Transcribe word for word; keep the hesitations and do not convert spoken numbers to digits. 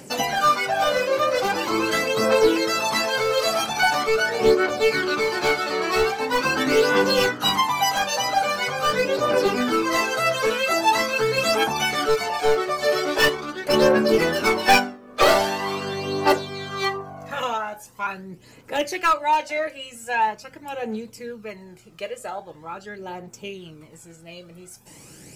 it's fun. Go check out Roger. He's uh, check him out on YouTube and get his album. Roger Lantane is his name, and he's